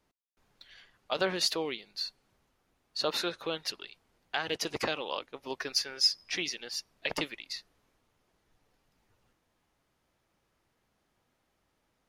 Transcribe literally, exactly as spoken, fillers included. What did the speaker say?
Other historians subsequently added to the catalogue of Wilkinson's treasonous activities.